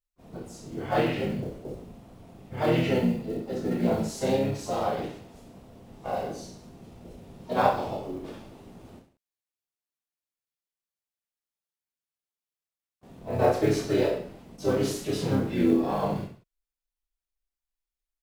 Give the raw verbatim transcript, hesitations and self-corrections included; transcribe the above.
let's see, your hydrogen, your hydrogen is going to be on the same side as an alcohol group. And that's basically it. So just, just in review, um,